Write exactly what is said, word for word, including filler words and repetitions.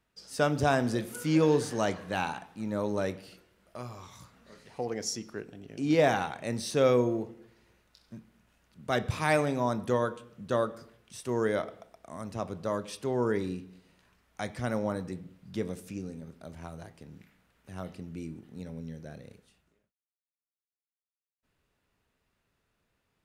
Sometimes it feels like that, you know, like, oh. Okay. Holding a secret in you. Yeah, and so by piling on dark, dark story on top of dark story, I kind of wanted to give a feeling of, of how that can, how it can be, you know, when you're that age.